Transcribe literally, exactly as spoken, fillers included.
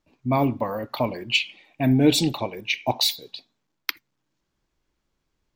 Marlborough College and Merton College, Oxford.